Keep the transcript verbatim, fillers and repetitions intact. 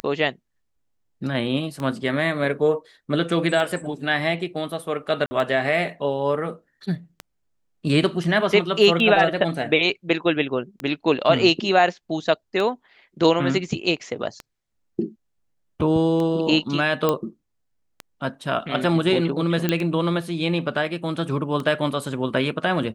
Question. नहीं समझ गया मैं, मेरे को मतलब चौकीदार से पूछना है कि कौन सा स्वर्ग का दरवाजा है, और यही तो पूछना है बस, सिर्फ मतलब एक स्वर्ग ही का बार दरवाजा स- कौन सा है। बे, बिल्कुल बिल्कुल बिल्कुल, और हम्म। एक ही बार पूछ सकते हो, दोनों में से हम्म। किसी एक से बस। तो एक ही। मैं तो, अच्छा अच्छा, हम्म मुझे इन पूछो उनमें से, पूछो। लेकिन दोनों में से ये नहीं पता है कि कौन सा झूठ बोलता है कौन सा सच बोलता है, ये पता है मुझे।